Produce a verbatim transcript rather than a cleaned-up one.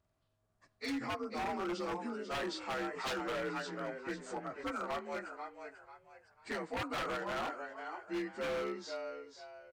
eight hundred dollars of your nice high high-res, you know, big format printer. I'm like, can't afford that right now because